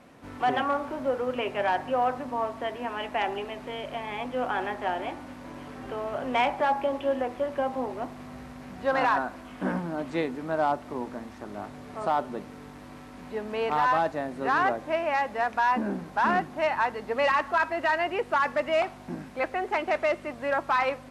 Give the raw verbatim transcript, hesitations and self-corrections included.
वरना मैं उनको ज़रूर लेकर आती। और भी बहुत सारी हमारी फैमिली में से हैं जो आना चाह रहे हैं। तो नेक्स्ट आपका इंट्रो लेक्चर कब होगा? जुमेरात। जी जुमेरात को होगा इंशाल्लाह सात बजे। जुमेरात रात है या जब बात बात है आज जुमेरात को आपने जाना जी सात बजे क्लिफ्टन सेंटर पे सिक्स जीरो फाइव